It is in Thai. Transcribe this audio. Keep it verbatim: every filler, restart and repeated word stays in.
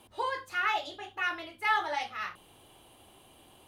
พูดช้าอย่างนี้ไปตามเมเนเจอร์มาเลยค่ะ